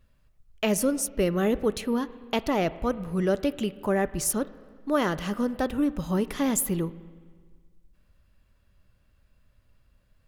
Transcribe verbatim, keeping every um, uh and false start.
এজন স্পেমাৰে পঠিওৱা এটা এপত ভুলতে ক্লিক কৰাৰ পিছত মই আধা ঘণ্টা ধৰি ভয় খাই আছিলোঁ।